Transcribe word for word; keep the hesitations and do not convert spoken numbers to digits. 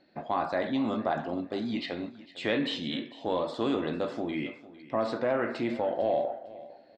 话在英文版中被译成全体或所有人的富裕 （prosperity for all）。